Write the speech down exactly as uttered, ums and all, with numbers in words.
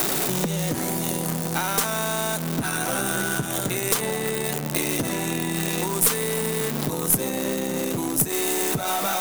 Yeah, yeah. Ah, ah, eh, eh. Ose, ose, ose, baba.